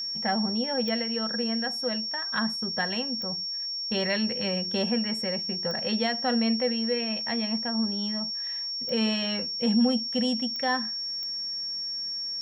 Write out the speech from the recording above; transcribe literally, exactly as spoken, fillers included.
Estados Unidos, ella le dio rienda suelta a su talento, que era el, eh, que es el de ser escritora. Ella actualmente vive allá en Estados Unidos, eh, es muy crítica